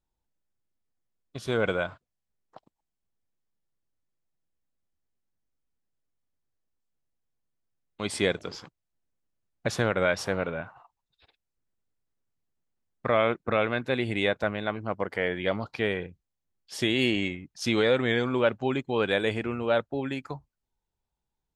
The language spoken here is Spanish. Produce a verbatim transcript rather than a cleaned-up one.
Eso es verdad. Muy cierto, sí. Eso es verdad, eso es verdad. Probab- probablemente elegiría también la misma porque digamos que sí, si voy a dormir en un lugar público, podría elegir un lugar público